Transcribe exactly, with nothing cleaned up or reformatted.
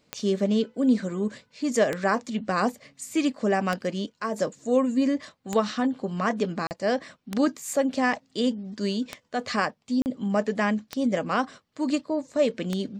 थिए भने उनीहरू हिज रात्रिवास सिरिखोलामा गरी आज फोर व्हील वाहनको माध्यमबाट बुथ संख्या एक दुई तथा तीन मतदान केन्द्रमा पुगेको भए पनि